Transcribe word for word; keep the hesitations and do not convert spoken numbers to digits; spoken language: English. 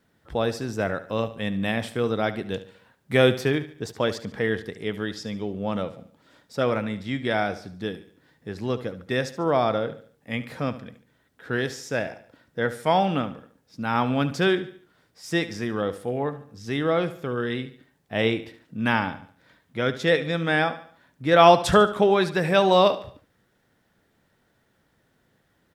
places that are up in Nashville that I get to go to, this place compares to every single one of them. So what I need you guys to do is look up Desperado and Company, Chris Sapp. Their phone number is nine one two, six zero four, zero three eight nine. Go check them out. Get all turquoise the hell up.